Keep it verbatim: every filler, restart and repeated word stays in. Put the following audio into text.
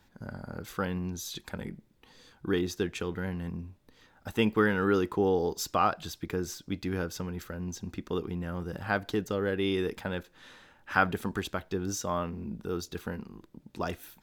uh, friends to kind of raise their children. And I think we're in a really cool spot just because we do have so many friends and people that we know that have kids already, that kind of have different perspectives on those different life